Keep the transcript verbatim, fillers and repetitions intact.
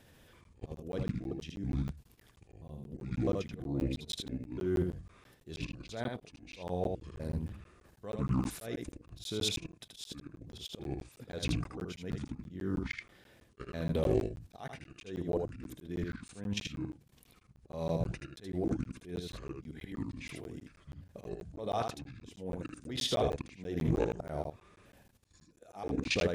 uh, the way in which you uh, much of your lives do is an example to Saul, and brother, your faith and consistent with stuff has encouraged me for years. And uh, I can tell you what gift it is in friendship. Uh, I can tell you what gift it is that you hear each week. Uh, Brother, I told you this morning, if we stop this meeting right now, I would say